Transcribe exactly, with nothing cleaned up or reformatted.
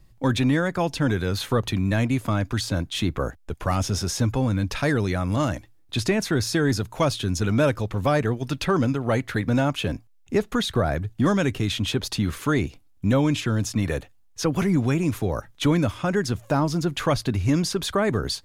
or generic alternatives for up to ninety-five percent cheaper. The process is simple and entirely online. Just answer a series of questions and a medical provider will determine the right treatment option. If prescribed, your medication ships to you free. No insurance needed. So what are you waiting for? Join the hundreds of thousands of trusted Hims subscribers